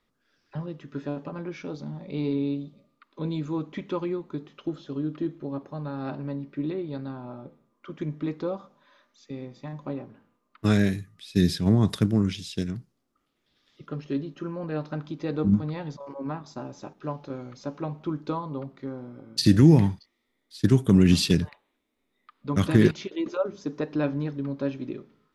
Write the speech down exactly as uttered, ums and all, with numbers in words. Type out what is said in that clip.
Ah ouais, tu peux faire pas mal de choses, hein. Et au niveau tutoriaux que tu trouves sur YouTube pour apprendre à le manipuler, il y en a toute une pléthore. C'est c'est incroyable. Ouais, c'est c'est vraiment un très bon logiciel, hein. Et comme je te dis, tout le monde est en train de quitter Adobe Mm. Premiere, ils en ont marre, ça, ça plante, euh, ça plante tout le temps. Donc, euh, C'est lourd, hein. C'est lourd comme logiciel. donc Alors que DaVinci Resolve, c'est peut-être l'avenir du montage vidéo.